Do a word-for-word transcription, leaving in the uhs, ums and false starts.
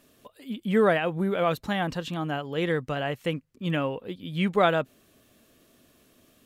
you're right. I, we, I was planning on touching on that later, but I think, you know, you brought up